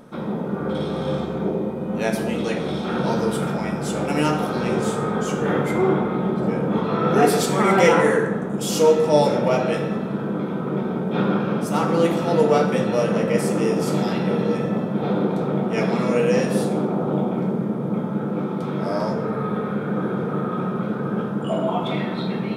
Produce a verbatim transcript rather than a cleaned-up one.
Yeah, so we need like all those coins. So, I mean, not coins, squares. Good. This is where you get your so-called weapon. It's not really called a weapon, but I guess it is kind of. Really. Yeah, I wonder what it is.